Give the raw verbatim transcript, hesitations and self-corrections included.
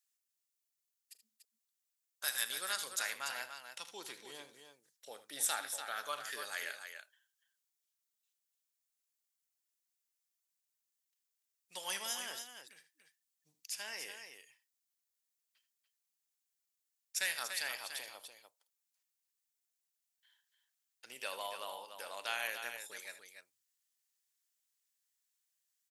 แต่อันนี้ก็น่าสนใจมากนะถ้าพูดถึงเรื่องผลปีศาจของดราก้อนคืออะไรอ่ะน้อยมากใช่ใช่ครับใช่ครับใช่ครับใช่ครับอันนี้เดี๋ยวเราเราเดี๋ยวเราได้ได้มาคุยกัน